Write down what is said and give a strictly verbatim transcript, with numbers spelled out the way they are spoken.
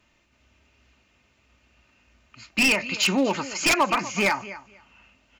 Сбер, ты чего уже совсем оборзел?